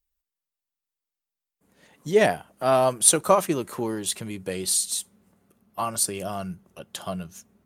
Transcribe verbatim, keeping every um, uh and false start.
Yeah. Um, so coffee liqueurs can be based honestly on a ton of